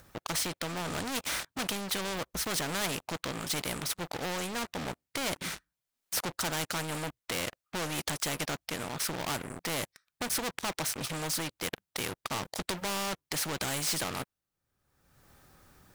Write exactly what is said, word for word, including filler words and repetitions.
おかしいと思うのに、まあ、現状そうじゃないことの事例もすごく多いなと思って、すごく課題感に思って フォービー 立ち上げたっていうのがすごいあるので、まあ、すごいパーパスに紐づいてるっていうか、言葉ってすごい大事だなって